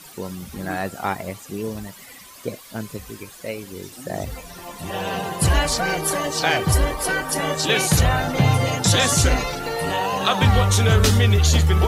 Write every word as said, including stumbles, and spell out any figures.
from, you know, as artists, we all want to get onto bigger stages. So hey, listen, listen. I've been watching her a minute. She's been